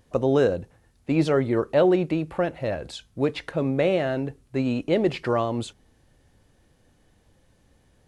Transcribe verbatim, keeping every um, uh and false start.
of the lid. These are your L E D print heads, which command the image drums.